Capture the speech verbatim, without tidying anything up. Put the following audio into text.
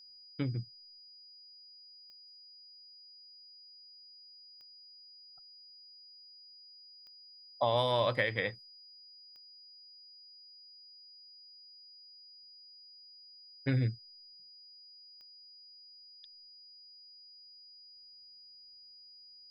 嗯哦，OK OK，嗯哼